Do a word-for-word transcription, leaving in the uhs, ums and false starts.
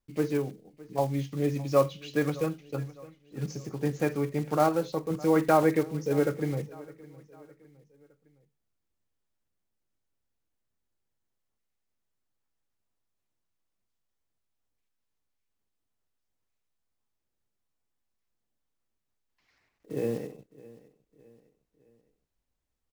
depois eu mal vi os primeiros episódios, gostei bastante, portanto, eu não sei se ele tem sete ou oito temporadas, só quando saiu a oitava é que eu comecei a ver a primeira. É,